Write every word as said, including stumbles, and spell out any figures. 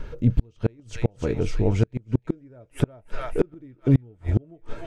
e pelas raízes Colveiras. O objetivo do candidato será aderir a um novo rumo